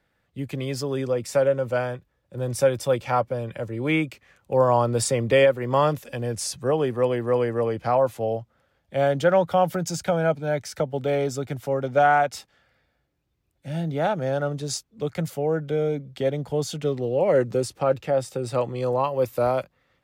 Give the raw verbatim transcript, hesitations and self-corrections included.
You can easily like set an event and then set it to like happen every week or on the same day every month. And it's really, really, really, really powerful. And General Conference is coming up in the next couple days. Looking forward to that. And yeah, man, I'm just looking forward to getting closer to the Lord. This podcast has helped me a lot with that.